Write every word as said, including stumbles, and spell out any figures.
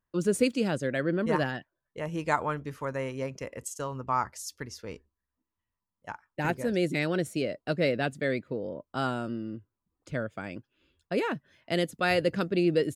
It was a safety hazard. I remember yeah. that. Yeah, he got one before they yanked it. It's still in the box. It's pretty sweet. Yeah. That's amazing. I want to see it. Okay, that's very cool. Um, terrifying. Oh, yeah. And it's by the company, but